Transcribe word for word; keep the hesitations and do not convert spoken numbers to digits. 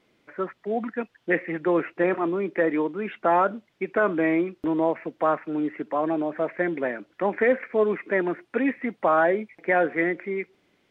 públicas, nesses dois temas no interior do estado e também no nosso paço municipal, na nossa Assembleia. Então, esses foram os temas principais que a gente